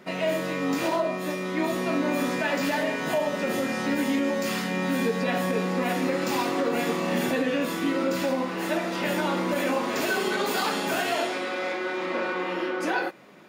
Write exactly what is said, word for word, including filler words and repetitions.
Empty love to fuel the moon's magnetic pull to pursue you through the depths that threaten to conquer it. And it is beautiful, and it cannot fail, and it will not fail.